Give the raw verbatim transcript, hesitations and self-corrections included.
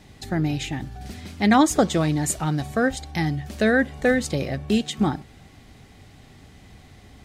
transformation. And also join us on the first and third Thursday of each month